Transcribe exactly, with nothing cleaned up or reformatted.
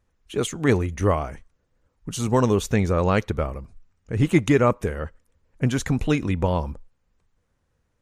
just really dry, which is one of those things I liked about him. He could get up there and just completely bomb.